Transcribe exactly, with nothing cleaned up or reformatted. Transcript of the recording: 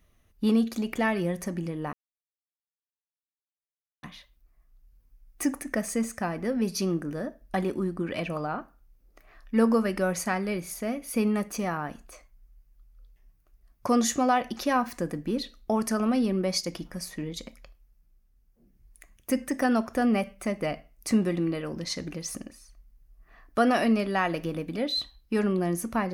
Yenilikler yaratabilirler. Tık Tık'a ses kaydı ve jingle'ı Ali Uygur Erol'a, logo ve görseller ise Selin Ati'ye ait. Konuşmalar iki haftada bir, ortalama yirmi beş dakika sürecek. tık tıka nokta net'te de tüm bölümlere ulaşabilirsiniz. Bana önerilerle gelebilir, yorumlarınızı paylaşabilirsiniz.